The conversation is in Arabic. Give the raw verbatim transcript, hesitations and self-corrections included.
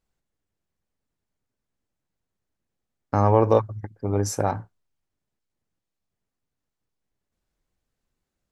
انا برضه أفكر في دور الساعة.